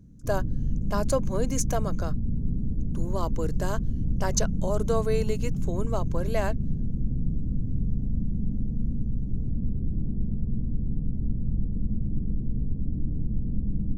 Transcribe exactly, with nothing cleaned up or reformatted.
ताचो भंय दिसता म्हाका. तूं वापरता ताच्या अर्दो वेळ लेगीत फोन वापरल्यार